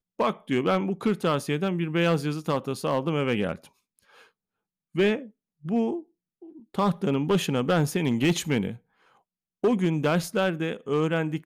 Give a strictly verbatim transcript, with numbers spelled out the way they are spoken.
Bak diyor, ben bu kırtasiyeden bir beyaz yazı tahtası aldım, eve geldim. Ve bu tahtanın başına ben senin geçmeni, o gün derslerde öğrendik